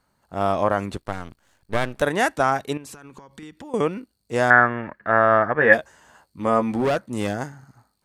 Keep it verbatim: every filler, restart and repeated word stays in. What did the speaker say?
uh, orang Jepang. Dan ternyata instan kopi pun yang uh, apa ya membuatnya